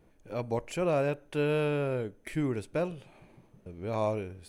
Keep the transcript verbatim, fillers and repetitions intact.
Ja, boccia är ett uh, kulespill. Vi har